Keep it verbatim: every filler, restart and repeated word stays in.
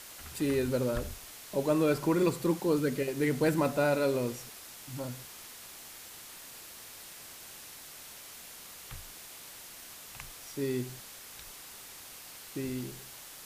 Sí, es verdad. O cuando descubren los trucos de que, de que puedes matar a los... Ajá. Sí, sí.